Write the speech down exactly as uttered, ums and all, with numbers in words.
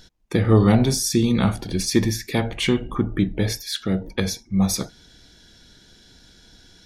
The horrendous scene after the city's capture could be best described as massacre.